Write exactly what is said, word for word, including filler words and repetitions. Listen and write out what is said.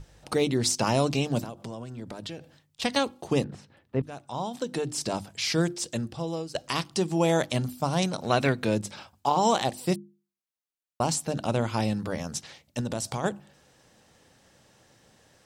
Upgrade your style game without blowing your budget? Check out Quince. They've got all the good stuff, shirts and polos, activewear, and fine leather goods, all at fifty percent less than other high-end brands. And the best part?